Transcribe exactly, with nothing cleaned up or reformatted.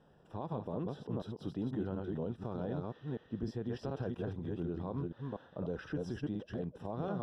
Pfarrverband und zudem gehören die neun Pfarreien, die bisher die Stadtteilkirchen gebildet haben. An der Spitze steht ein Pfarrer,